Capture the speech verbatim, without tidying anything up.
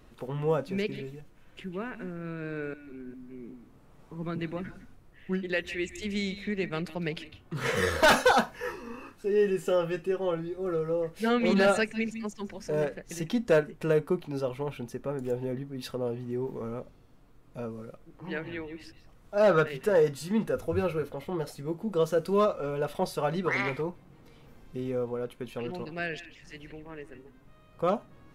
Pour moi, tu vois Mec, ce que je veux dire. Tu vois, euh... Robin des Bois. Oui. Il a tué six véhicules et vingt-trois mecs. Ça y est, c'est un vétéran lui, oh là là. Non mais on il a, a cinq mille cinq cents pour cent. Euh, c'est qui Tlaco qui nous a rejoint, je ne sais pas, mais bienvenue à lui, il sera dans la vidéo, voilà. Ah voilà. Bienvenue aux Russes. Ah bah putain, et Jimin, t'as trop bien joué, franchement, merci beaucoup. Grâce à toi, euh, la France sera libre bientôt. Et euh, voilà, tu peux te faire le tour. Dommage, tu faisais du bon vin les Allemands. Quoi?